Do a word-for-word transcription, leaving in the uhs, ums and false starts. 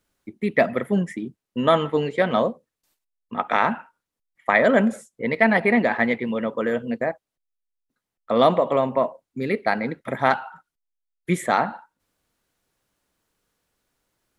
tidak berfungsi, non-fungsional, maka violence ini kan akhirnya nggak hanya dimonopoli oleh negara. Kelompok-kelompok militan ini berhak bisa